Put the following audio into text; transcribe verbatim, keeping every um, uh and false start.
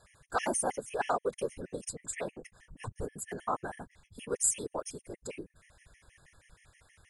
Guy said if Yael would give him meat and drink, weapons and armor, he would see what he could do.